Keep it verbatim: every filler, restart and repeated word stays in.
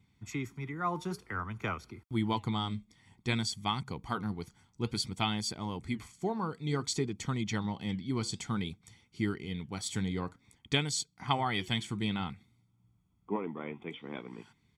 and Chief Meteorologist Aaron Minkowski. We welcome on Dennis Vacco, partner with Lippis Mathias, L L P, former New York State Attorney General and U S Attorney here in Western New York. Dennis, how are you? Thanks for being on. Good morning, Brian. Thanks for having me.